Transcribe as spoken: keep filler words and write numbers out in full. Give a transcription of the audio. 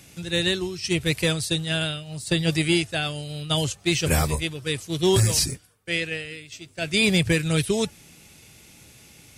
Prendere le luci perché è un segno, un segno di vita, un auspicio Bravo. positivo per il futuro, eh, sì. per i cittadini, per noi tutti.